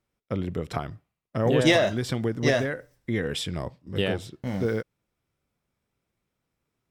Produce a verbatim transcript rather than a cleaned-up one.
a little bit of time. I always yeah. try to listen with, with yeah. their ears, you know, because yeah. mm. the